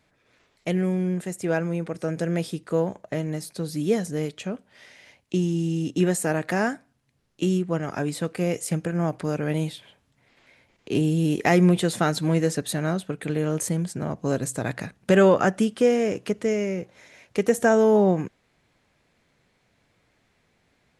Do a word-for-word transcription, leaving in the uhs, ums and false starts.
en un festival muy importante en México en estos días, de hecho, y iba a estar acá y bueno, avisó que siempre no va a poder venir. Y hay muchos fans muy decepcionados porque Little Sims no va a poder estar acá. Pero a ti, ¿qué, qué te, qué te ha estado